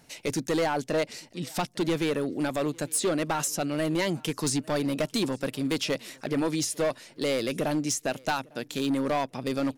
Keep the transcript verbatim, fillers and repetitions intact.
e tutte le altre, il fatto di avere una valutazione bassa non è neanche così poi negativo, perché invece abbiamo visto le, le grandi start-up che in Europa avevano